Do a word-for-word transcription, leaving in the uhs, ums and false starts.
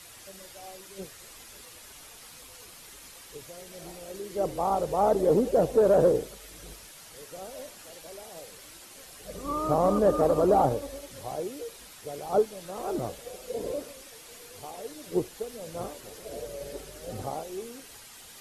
का बार बार यही कहते रहे, करबला है, सामने करबला है। भाई जलाल में ना आना, भाई गुस्से में ना, भाई